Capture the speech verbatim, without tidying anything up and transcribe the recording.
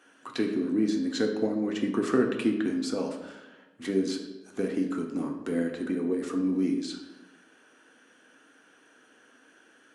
particular reason, except one which he preferred to keep to himself, viz., that he could not bear to be away from Louise.